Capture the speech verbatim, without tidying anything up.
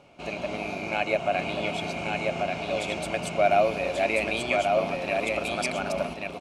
También un área para niños, es un área para niños, doscientos metros cuadrados de, de área de niños, de área de personas que van a estar teniendo